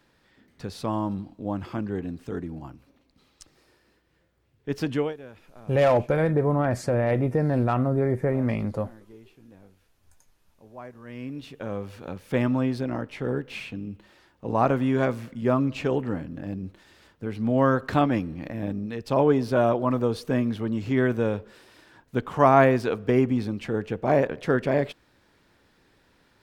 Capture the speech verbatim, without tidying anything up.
to Psalm one thirty-one. It's a joy to, uh, Le opere devono essere edite nell'anno di riferimento. A wide range of uh, families in our church, and a lot of you have young children, and there's more coming. And it's always uh, one of those things when you hear the the cries of babies in church. If I, church, I actually